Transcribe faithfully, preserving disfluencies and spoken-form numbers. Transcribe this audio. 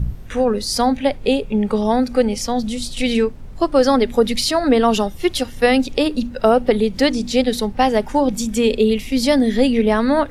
pour le sample et une grande connaissance du studio. Proposant des productions mélangeant future funk et hip-hop, les deux D J ne sont pas à court d'idées et ils fusionnent régulièrement